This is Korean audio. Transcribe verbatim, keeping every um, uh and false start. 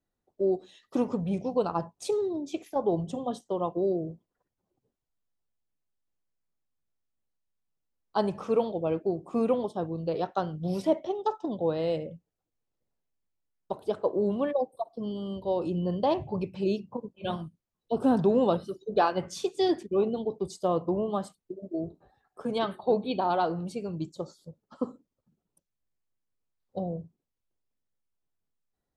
그리고 그 미국은 아침 식사도 엄청 맛있더라고. 아니, 그런 거 말고, 그런 거 잘 모르는데, 약간 무쇠팬 같은 거에, 막 약간 오믈렛 같은 거 있는데, 거기 베이컨이랑, 어, 그냥 너무 맛있어. 거기 안에 치즈 들어있는 것도 진짜 너무 맛있고, 그냥 거기 나라 음식은 미쳤어. 어.